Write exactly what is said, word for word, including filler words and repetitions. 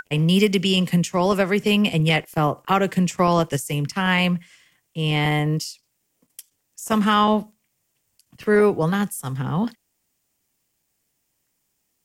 I needed to be in control of everything and yet felt out of control at the same time. And somehow through, well, not somehow,